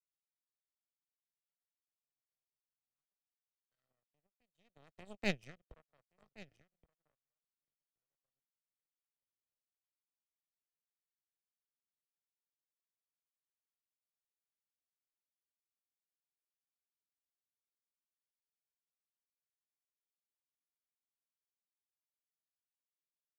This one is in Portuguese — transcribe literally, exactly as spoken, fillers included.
Fiz um pedido, fiz um pedido.